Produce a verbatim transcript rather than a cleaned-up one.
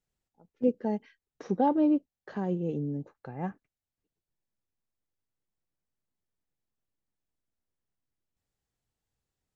아프리카, 북아메리카에 있는 국가야?